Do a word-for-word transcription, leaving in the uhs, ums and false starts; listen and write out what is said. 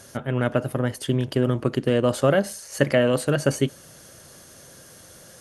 en una plataforma de streaming que dura un poquito de dos horas, cerca de dos horas, así